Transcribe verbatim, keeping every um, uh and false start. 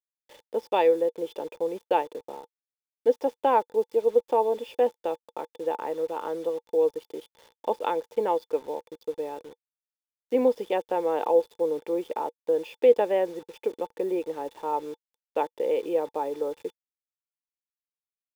dass Violet nicht an Tonys Seite war. »Mister Stark, wo ist Ihre bezaubernde Schwester?« fragte der ein oder andere vorsichtig, aus Angst hinausgeworfen zu werden. »Sie muss sich erst einmal ausruhen und durchatmen, später werden Sie bestimmt noch Gelegenheit haben«, sagte er eher beiläufig.